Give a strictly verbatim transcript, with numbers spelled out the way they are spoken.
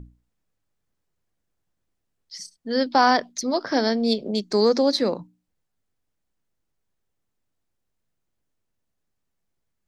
十八，怎么可能你？你读了多久？